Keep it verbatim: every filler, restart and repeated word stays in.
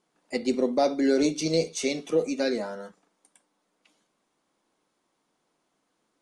È di probabile origine centro-italiana.